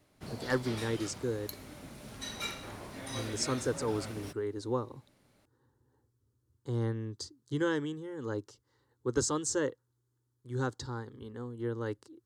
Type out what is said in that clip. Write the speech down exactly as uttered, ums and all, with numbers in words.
Like every night is good, and the sunset's always gonna be great as well. And you know what I mean here? Like with the sunset, you have time, you know? You're like